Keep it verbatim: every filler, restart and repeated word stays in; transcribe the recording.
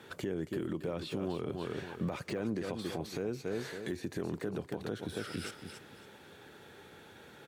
avec euh, l'opération euh, Barkhane des forces françaises, et c'était dans le cadre de reportage que ça.